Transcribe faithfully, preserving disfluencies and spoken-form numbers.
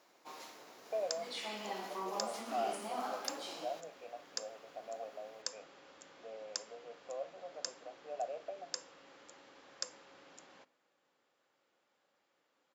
Pero uh, de que nació de esa mi abuela, de que de, desde todo eso nuestra cultura ha sido la arepa y la